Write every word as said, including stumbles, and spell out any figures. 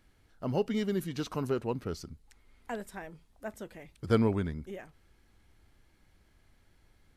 I'm hoping even if you just convert one person at a time, that's okay. Then we're winning. Yeah.